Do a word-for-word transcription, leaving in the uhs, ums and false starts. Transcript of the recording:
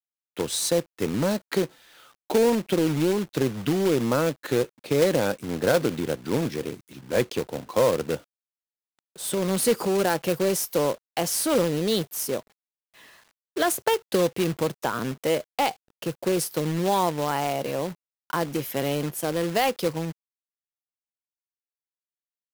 sette Mach contro gli oltre due Mach che era in grado di raggiungere il vecchio Concorde. Sono sicura che questo è solo l'inizio. L'aspetto più importante è che questo nuovo aereo, a differenza del vecchio Concorde,